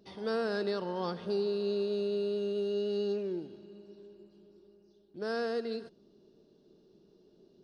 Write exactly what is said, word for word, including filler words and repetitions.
الرحمن الرحيم مالك